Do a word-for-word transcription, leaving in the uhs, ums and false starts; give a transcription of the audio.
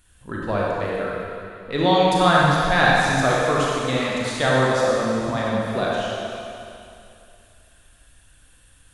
replied the baker. "A long time has passed since I first began to scour this island with my own flesh.